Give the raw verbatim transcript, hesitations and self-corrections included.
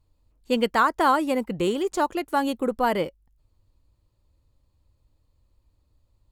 எங்க தாத்தா எனக்கு டெய்லி சாக்லெட் வாங்கி குடுப்பாரு.